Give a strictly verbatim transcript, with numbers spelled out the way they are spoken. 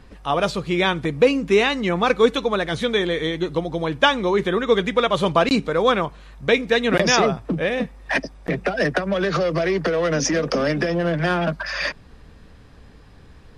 Abrazo gigante. veinte años, Marco. Esto como la canción de eh, como, como el tango, ¿viste? Lo único que el tipo la pasó en París, pero bueno, veinte años no es sí. nada. ¿eh? Está, estamos lejos de París, pero bueno, es cierto, veinte años no es nada.